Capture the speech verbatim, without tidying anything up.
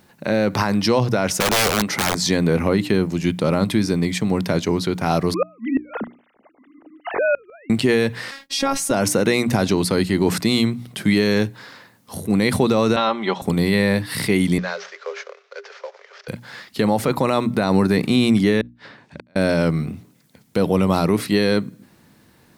پنجاه درصد اون ترنسجندر هایی که وجود دارن توی زندگیشون مورد تجاوز و تعرض، اینکه شصت درصد این تجاوزهایی که گفتیم توی خونه خود آدم یا خونه خیلی نزدیکاشون اتفاق میفته، که ما فکر کنم در مورد این یه به قول معروف یه